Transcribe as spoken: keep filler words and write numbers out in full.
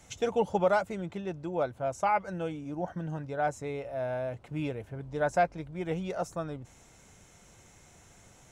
يشتركوا الخبراء فيه من كل الدول، فصعب انه يروح منهم دراسه كبيره، فالدراسات الكبيره هي اصلا